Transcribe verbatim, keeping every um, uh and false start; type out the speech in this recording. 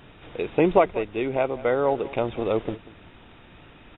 It seems like they do have a barrel that comes with open